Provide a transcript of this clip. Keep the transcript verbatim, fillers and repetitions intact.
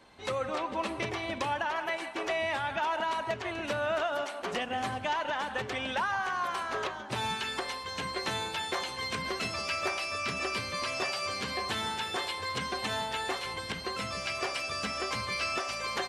తోడు గుండిని బడానైతినే ఆగారాద పిల్ల జరాగారాద పిల్ల